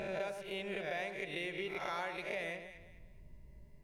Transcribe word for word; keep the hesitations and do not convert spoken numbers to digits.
दस inch bank debit card के